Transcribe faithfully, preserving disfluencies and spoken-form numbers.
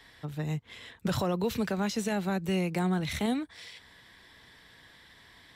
ובכל הגוף מקווה שזה עבד גם עליכם.